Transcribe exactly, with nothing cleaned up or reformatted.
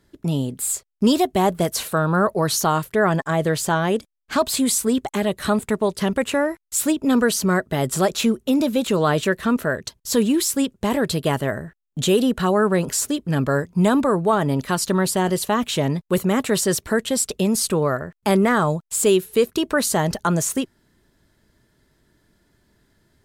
needs. Need a bed that's firmer or softer on either side? Helps you sleep at a comfortable temperature? Sleep Number Smart Beds let you individualize your comfort, so you sleep better together. J D Power ranks Sleep Number number one in customer satisfaction with mattresses purchased in-store. And now, save fifty percent on the Sleep